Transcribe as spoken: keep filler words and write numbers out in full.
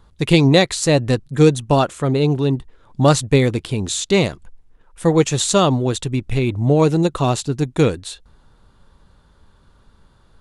The king next said that goods bought from England must bear the king's stamp, for which a sum was to be paid more than the cost of the goods.